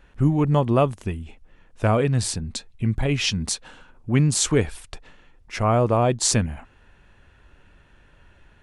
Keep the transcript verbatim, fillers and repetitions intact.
Who would not love thee, thou innocent, impatient, wind-swift, child-eyed sinner?